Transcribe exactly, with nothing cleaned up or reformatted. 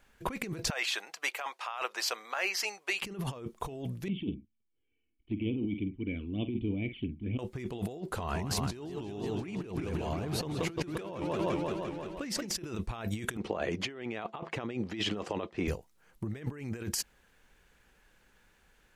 A quick invitation to become part of this amazing beacon of hope called Vision. Together we can put our love into action to help people of all kinds build or rebuild their lives on the truth of God. Please consider the part you can play during our upcoming Vision-a-thon appeal, remembering that it's